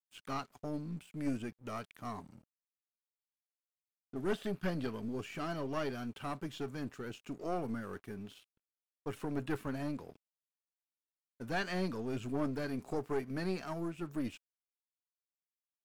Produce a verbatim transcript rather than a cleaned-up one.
scott holmes music dot com. The Resting Pendulum will shine a light on topics of interest to all Americans, but from a different angle. That angle is one that incorporates many hours of research